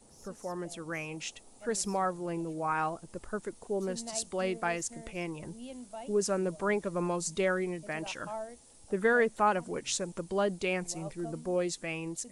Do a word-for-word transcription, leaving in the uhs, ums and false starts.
performance arranged, Chris marveling the while at the perfect coolness displayed by his companion, who was on the brink of a most daring adventure, the very thought of which sent the blood dancing through the boy's veins